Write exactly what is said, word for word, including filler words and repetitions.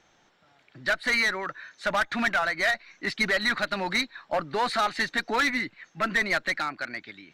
जब से ये रोड सबाठू में डाला गया है इसकी वैल्यू खत्म होगी और दो साल से इस पे कोई भी बंदे नहीं आते काम करने के लिए।